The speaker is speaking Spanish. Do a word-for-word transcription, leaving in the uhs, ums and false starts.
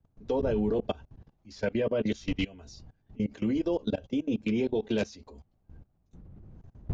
toda Europa y sabía varios idiomas, incluido latín y griego clásico.